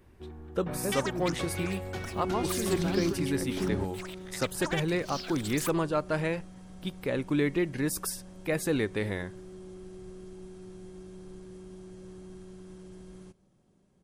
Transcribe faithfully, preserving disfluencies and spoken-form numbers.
तब सबकॉन्शियसली आप उससे भी कई चीजें सीखते हो। सबसे पहले आपको ये समझ आता है कि कैलकुलेटेड रिस्क्स कैसे लेते हैं।